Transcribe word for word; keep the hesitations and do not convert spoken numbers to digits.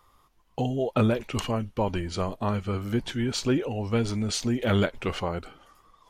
All electrified bodies are either vitreously or resinously electrified.